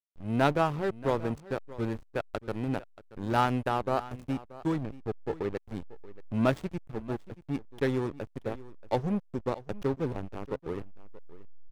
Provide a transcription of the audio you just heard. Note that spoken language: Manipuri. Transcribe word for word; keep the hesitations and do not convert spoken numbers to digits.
ꯅꯥꯒꯥꯍꯔ ꯄ꯭ꯔꯣꯚꯤꯟꯁꯇ ꯄꯨꯂꯤꯁꯀ ꯑꯀꯛꯅꯅ ꯂꯥꯟ ꯇꯥꯕ ꯑꯁꯤ ꯇꯣꯏꯅ ꯊꯣꯛꯄ ꯑꯣꯏꯔꯛꯏ꯫ ꯃꯁꯤꯒꯤ ꯊꯧꯗꯣꯛ ꯑꯁꯤ ꯆꯌꯣꯜ ꯑꯁꯤꯗ ꯑꯍꯨꯝꯁꯨꯕ ꯑꯆꯧꯕ ꯂꯥꯟꯗꯥꯕ ꯑꯣꯏꯔꯛꯏ꯫